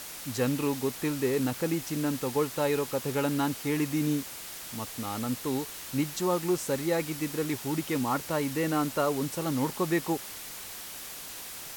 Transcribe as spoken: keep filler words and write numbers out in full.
ಜನ್ರು ಗೊತ್ತಿಲ್ದೆ ನಕಲಿ ಚಿನ್ನನ್ ತಗೊಳ್ತಾ ಇರೋ ಕಥೆಗಳನ್ ನಾನ್ ಕೇಳಿದೀನಿ ಮತ್ ನಾನಂತೂ ನಿಜ್ವಾಗ್ಲೂ ಸರ್ಯಾಗಿದ್ದಿದ್ರಲ್ಲಿ ಹೂಡಿಕೆ ಮಾಡ್ತಾ ಇದ್ದೇನಾ ಅಂತ ಒಂದ್ಸಲ ನೋಡ್ಕೋಬೇಕು.